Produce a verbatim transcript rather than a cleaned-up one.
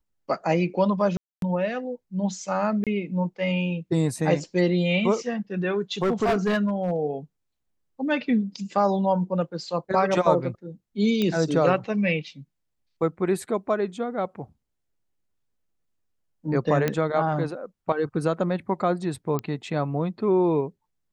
Aí quando vai jogar no elo, não sabe, não tem Sim, a sim. experiência, entendeu? Foi Tipo por fazendo. Como é que fala o nome quando a pessoa pelo paga pra outra job. pessoa? Era Isso, job. exatamente. Foi por isso que eu parei de jogar, pô. Eu parei de Entende? jogar porque, Ah, exa- parei exatamente por causa disso, porque tinha muito.